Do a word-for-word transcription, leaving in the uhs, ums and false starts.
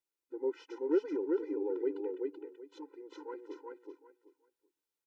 The most trivial, trivial awakening, awakening, something trifling, trifling, trifling.